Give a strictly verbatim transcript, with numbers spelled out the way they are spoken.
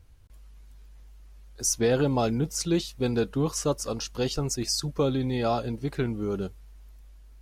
Es wäre mal nützlich, wenn der Durchsatz an Sprechern sich superlinear entwickeln würde.